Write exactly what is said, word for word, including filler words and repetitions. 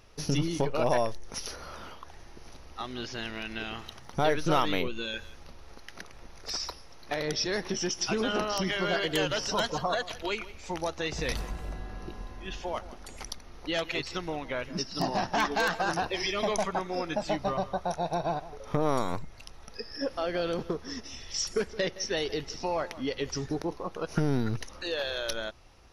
See, fuck off. I'm just saying right now. Alright, it's not me. The... Hey, sure, because there's two of the people that are doing. Let's, let's, let's wait for what they say. Who's four? Yeah, okay, it's number one, guys. It's number one. If you don't go for number one, it's you, bro. Huh. I gotta see what they say. It's four. Yeah, it's one. Hmm. Yeah, yeah, yeah.